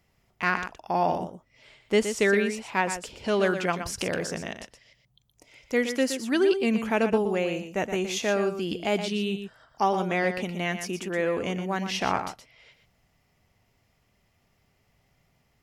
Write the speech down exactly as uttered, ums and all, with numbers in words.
at all. This series has killer jump scares in it. There's this really incredible way that they show the edgy, all-American Nancy Drew in one shot.